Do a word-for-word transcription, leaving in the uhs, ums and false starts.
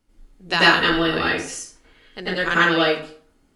that Emily likes. And they're kind of like,